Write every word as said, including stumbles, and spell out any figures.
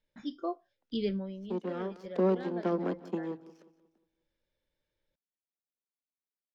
mágico y del movimiento de la literatura gallo-montañés.